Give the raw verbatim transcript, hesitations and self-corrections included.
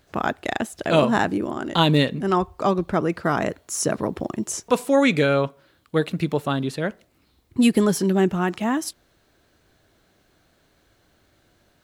podcast, I oh, will have you on it. I'm in. And I'll I'll probably cry at several points. Before we go, where can people find you, Sarah? You can listen to my podcast